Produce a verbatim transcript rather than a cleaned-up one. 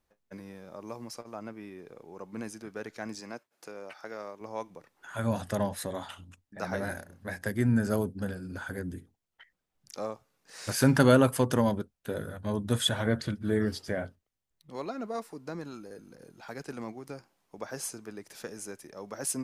يعني اللهم صل على النبي وربنا يزيد ويبارك، يعني زينات آه، حاجة الله أكبر. حاجة محترمة بصراحة. ده يعني حقيقي. مح- محتاجين نزود من الحاجات دي. اه. بس انت بقالك فترة ما بت ما بتضيفش حاجات في البلاي ليست يعني. والله أنا بقف قدام ال- ال- الحاجات اللي موجودة، وبحس بالاكتفاء الذاتي، أو بحس